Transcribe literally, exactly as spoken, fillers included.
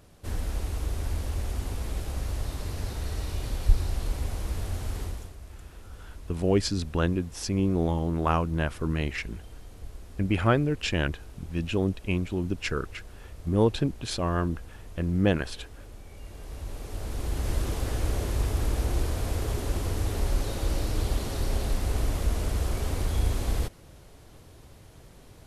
The voices blended, singing alone, loud in affirmation. And behind their chant, vigilant angel of the church, militant, disarmed, and menaced,